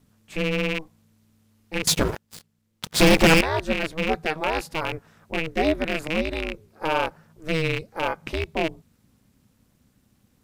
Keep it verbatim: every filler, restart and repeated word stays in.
to instruments. So you can imagine, as we looked at last time, when David is leading uh, the uh, people